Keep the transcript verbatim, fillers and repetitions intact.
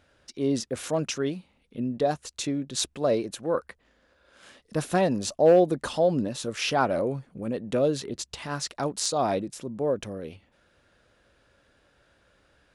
is effrontery in death to display its work. It offends all the calmness of shadow when it does its task outside its laboratory.